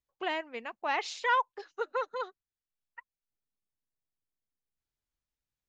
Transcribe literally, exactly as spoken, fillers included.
lên vì nó quá sốc.